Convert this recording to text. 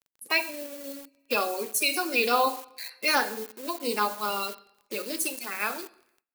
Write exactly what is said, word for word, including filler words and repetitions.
sách kiểu tri thức gì đâu. Nghĩa là lúc thì đọc uh, tiểu thuyết trinh thám,